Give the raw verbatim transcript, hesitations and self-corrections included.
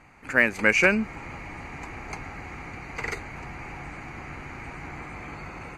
transmission.